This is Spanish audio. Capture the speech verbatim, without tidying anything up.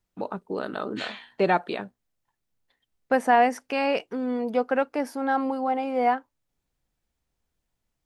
o acudan a una terapia. Pues sabes que mm, yo creo que es una muy buena idea